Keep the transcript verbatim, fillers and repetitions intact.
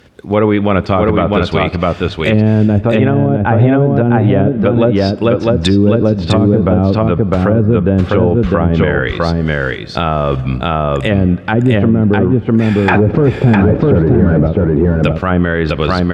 What do we want to talk about this week? About this week? And I thought, you know what, I haven't done it yet, but let's yet, let's, let's do it. Let's talk about the presidential primaries. Primaries. Um, um, and I just remember, I just remember the first time I started hearing about the primaries. The primaries